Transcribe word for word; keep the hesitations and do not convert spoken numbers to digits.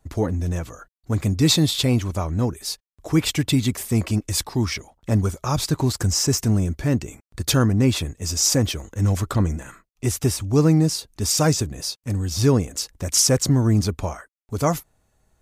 important than ever. When conditions change without notice, quick strategic thinking is crucial. And with obstacles consistently impending, determination is essential in overcoming them. It's this willingness, decisiveness, and resilience that sets Marines apart. With our